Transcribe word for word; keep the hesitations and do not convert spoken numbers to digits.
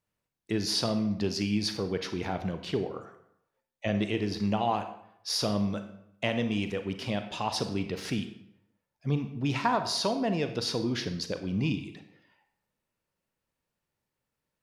is some disease for which we have no cure. And it is not some enemy that we can't possibly defeat. I mean, we have so many of the solutions that we need.